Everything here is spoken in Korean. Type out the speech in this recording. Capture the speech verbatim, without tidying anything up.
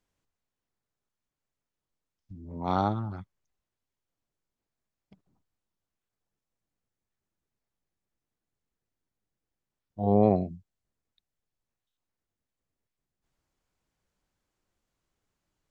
아, 오,